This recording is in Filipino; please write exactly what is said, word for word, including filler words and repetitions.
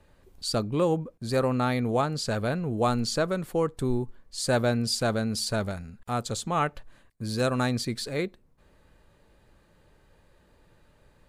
Sa Globe, zero nine one seven, one seven four two, seven seven seven. At sa Smart, zero nine six eight,